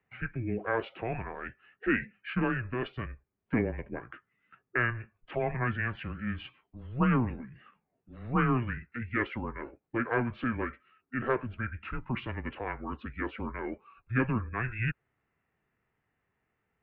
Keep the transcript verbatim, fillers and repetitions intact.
people will ask Tom and I, hey, should I invest in fill in the blank? And Tom and I's answer is rarely, rarely a yes or a no. Like, I would say, like, it happens maybe two percent of the time where it's a yes or a no. The other ninety-eight